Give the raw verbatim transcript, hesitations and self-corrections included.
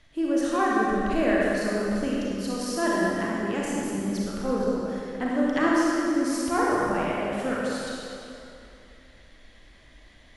He was hardly prepared for so complete and so sudden an acquiescence in his proposal, and looked absolutely startled by it at first.